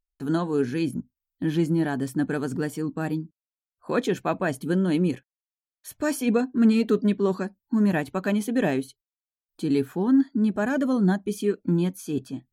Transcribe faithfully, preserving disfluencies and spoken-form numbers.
«В новую жизнь», — жизнерадостно провозгласил парень. «Хочешь попасть в иной мир?» «Спасибо, мне и тут неплохо. Умирать пока не собираюсь». Телефон не порадовал надписью «Нет сети».